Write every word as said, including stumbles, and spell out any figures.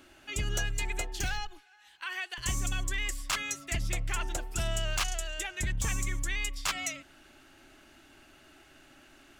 You little niggas in trouble. I had the ice on my wrist. That shit causing the flood. Young nigga trying to get rich.